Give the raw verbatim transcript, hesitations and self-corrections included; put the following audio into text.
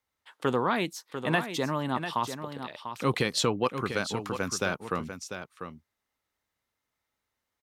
For the rights, for the and rights, that's generally not that's possible generally today. Not possible okay, so what, okay, prevent, so what prevents, what prevents that, that from... Prevents that from